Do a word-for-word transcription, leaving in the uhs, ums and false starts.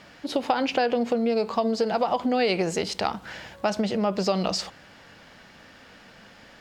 zu Veranstaltungen von mir gekommen sind, aber auch neue Gesichter, was mich immer besonders freut.